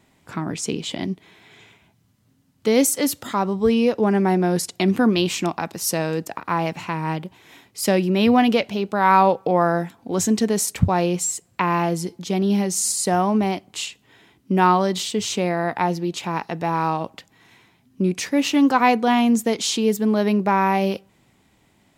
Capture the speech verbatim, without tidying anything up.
conversation. This is probably one of my most informational episodes I have had, so you may want to get paper out or listen to this twice, as Jenny has so much knowledge to share as we chat about nutrition guidelines that she has been living by,